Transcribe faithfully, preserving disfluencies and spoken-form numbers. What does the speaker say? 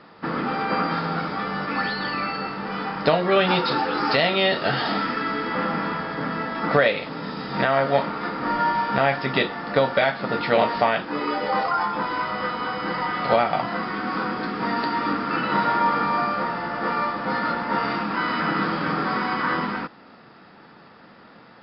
Don't really need to... Dang it. Great. Now I won't... Now I have to get go back for the drill and find... Wow.